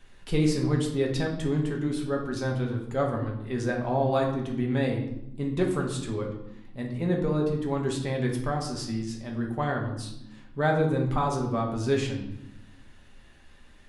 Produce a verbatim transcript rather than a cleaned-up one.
case in which the attempt to introduce representative government is at all likely to be made, indifference to it, and inability to understand its processes and requirements, rather than positive opposition.